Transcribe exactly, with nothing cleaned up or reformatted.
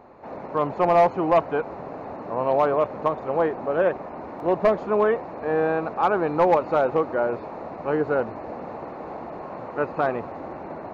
from someone else who left it. I don't know why you left the tungsten weight, but hey, a little tungsten weight, and I don't even know what size hook, guys. Like I said, that's tiny.